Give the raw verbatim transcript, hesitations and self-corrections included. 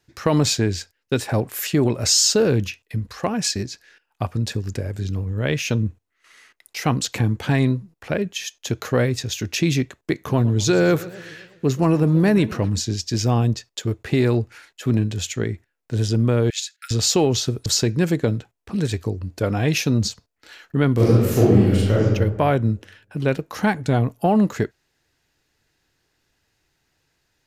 promises that helped fuel a surge in prices up until the day of his inauguration. Trump's campaign pledge to create a strategic Bitcoin reserve was one of the many promises designed to appeal to an industry that has emerged as a source of significant political donations. Remember, four years ago, Joe Biden had led a crackdown on crypto